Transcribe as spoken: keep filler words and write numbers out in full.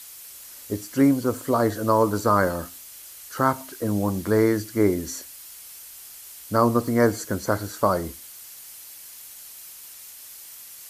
its dreams of flight and all desire, trapped in one glazed gaze. Now nothing else can satisfy.